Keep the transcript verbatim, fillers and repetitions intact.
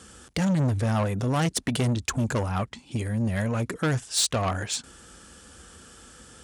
Down in the valley, the lights begin to twinkle out here and there like Earth stars.